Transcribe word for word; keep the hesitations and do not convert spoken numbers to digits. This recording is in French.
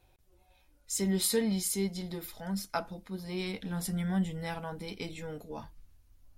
C'est le seul lycée d'Île-de-France à proposer l'enseignement du néerlandais et du hongrois.